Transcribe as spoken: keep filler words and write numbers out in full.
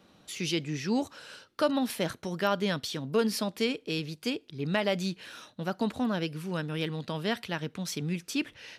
Sujet du jour, comment faire pour garder un pied en bonne santé et éviter les maladies? On va comprendre avec vous, hein, Muriel Montanvert, que la réponse est multiple,